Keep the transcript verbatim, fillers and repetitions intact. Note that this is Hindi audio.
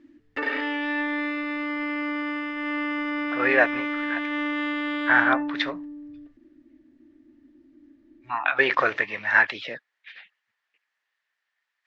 कोई बात नहीं, कोई बात नहीं। हाँ हाँ, पूछो। हाँ, अभी कॉल पे गेम है, हाँ ठीक है।